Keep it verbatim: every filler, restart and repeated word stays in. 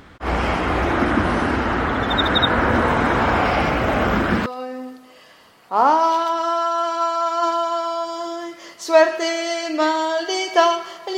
Ay, suerte maldita.